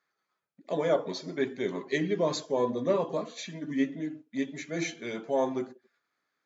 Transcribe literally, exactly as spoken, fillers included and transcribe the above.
Ama yapmasını bekleyemem. elli bas puanda ne yapar? Şimdi bu yetmiş beş puanlık